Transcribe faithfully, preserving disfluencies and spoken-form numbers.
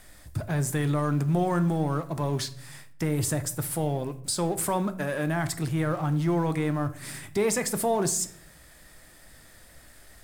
as they learned more and more about Deus Ex The Fall. So from uh, an article here on Eurogamer, Deus Ex The Fall is